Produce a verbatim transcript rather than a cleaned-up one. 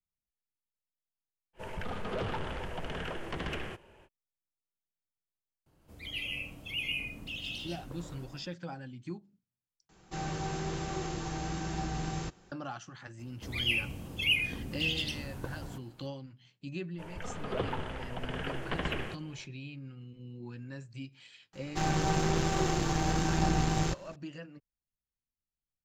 لا بص، انا بخش اكتب على اليوتيوب تامر عاشور حزين شويه، إيه بهاء سلطان، يجيب لي ميكس ما بين بهاء سلطان وشيرين والناس دي، إيه بيغني